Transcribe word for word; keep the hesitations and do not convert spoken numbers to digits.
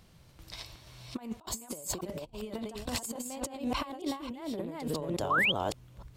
Mae'n bosib bydd y ceir yn dechrau symud ei pen i lenen yn y dyfodol.